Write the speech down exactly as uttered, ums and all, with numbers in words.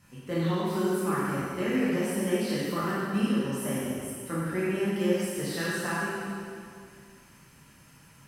Then Whole Foods Market, they're your destination for unbeatable savings, from premium gifts to show-stopping